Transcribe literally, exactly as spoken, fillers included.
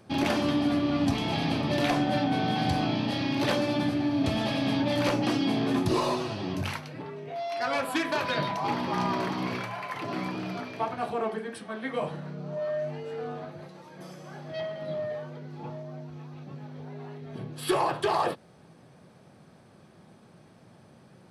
Καλώς ήρθατε! Πάμε να χοροπηδήξουμε λίγο. Σωτός!